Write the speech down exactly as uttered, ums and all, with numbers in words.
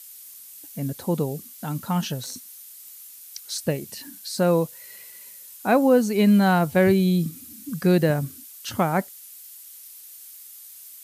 in a total unconscious state. So I was in a very good uh, track.